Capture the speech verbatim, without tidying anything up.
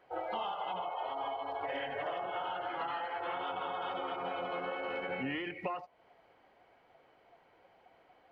Il passo